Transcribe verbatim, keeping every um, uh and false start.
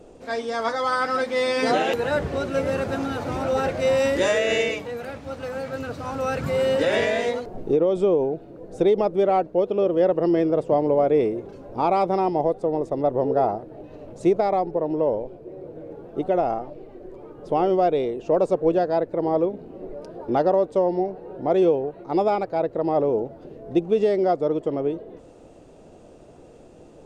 కయ్య భగవానుడికి జై విరాట్ పోతుల వీరభద్ర స్వామి వారికి జై విరాట్ పోతుల వీరభద్ర స్వామి వారికి జై. ఈరోజు శ్రీమద్ విరాట్ పోతులూరు వీరబ్రహ్మేంద్ర స్వాముల వారి ఆరాధనా మహోత్సవాల సందర్భంగా సీతారాంపురంలో ఇక్కడ స్వామివారి షోడశ పూజా కార్యక్రమాలు, నగరోత్సవము మరియు అన్నదాన కార్యక్రమాలు దిగ్విజయంగా జరుగుతున్నవి.